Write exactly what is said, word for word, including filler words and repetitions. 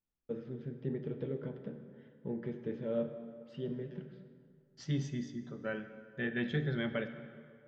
Entonces un centímetro te lo capta, aunque estés a cien metros. Sí, sí, sí, total. De, de hecho, es que eso me parece.